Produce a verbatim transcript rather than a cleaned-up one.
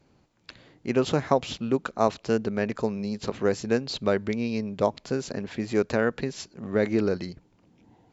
It also helps look after the medical needs of residents by bringing in doctors and physiotherapists regularly